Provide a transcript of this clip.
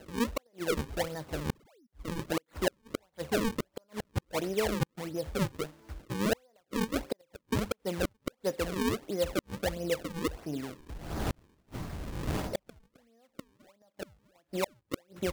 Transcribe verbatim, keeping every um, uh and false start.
película de Liberación Nacional, película explosiva, región autónoma Caribe en dos mil dieciocho, luego de la crisis que dejó cientos de muertos, detenidos y decenas de miles de exilios. Estados Unidos fue una promoción en dos mil dieciocho